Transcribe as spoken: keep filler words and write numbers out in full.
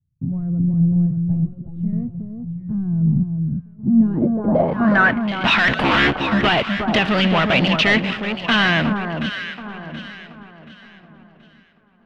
more of a minimalist by nature. Um, not not hardcore, but definitely more by nature. Um,